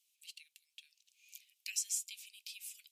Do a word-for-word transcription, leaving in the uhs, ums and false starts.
wichtige Punkte. Das ist definitiv von